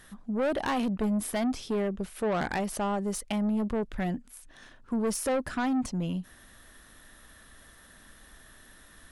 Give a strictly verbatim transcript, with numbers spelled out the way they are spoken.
Would I had been sent here before I saw this amiable prince, who was so kind to me.